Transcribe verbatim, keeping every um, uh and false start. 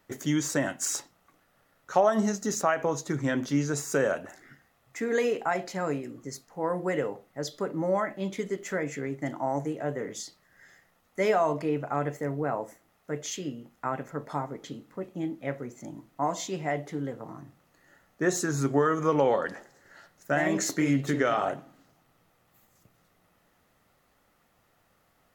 a few cents. Calling his disciples to him, Jesus said, "Truly I tell you, this poor widow has put more into the treasury than all the others. They all gave out of their wealth, but she, out of her poverty, put in everything, all she had to live on." This is the word of the Lord. Thanks, Thanks be to God. God.